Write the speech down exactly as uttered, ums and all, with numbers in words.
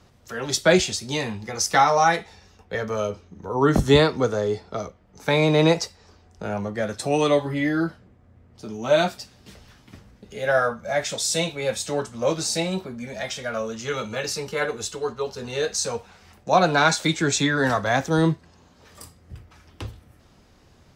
fairly spacious. Again, got a skylight. We have a, a roof vent with a, a fan in it. Um, I've got a toilet over here to the left. In our actual sink, we have storage below the sink. We've actually got a legitimate medicine cabinet with storage built in it. So a lot of nice features here in our bathroom.